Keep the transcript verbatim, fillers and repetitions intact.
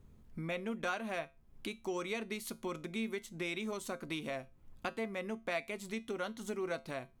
ਮੈਨੂੰ ਡਰ ਹੈ ਕਿ ਕੋਰੀਅਰ ਦੀ ਸਪੁਰਦਗੀ ਵਿੱਚ ਦੇਰੀ ਹੋ ਸਕਦੀ ਹੈ, ਅਤੇ ਮੈਨੂੰ ਪੈਕੇਜ ਦੀ ਤੁਰੰਤ ਜ਼ਰੂਰਤ ਹੈ।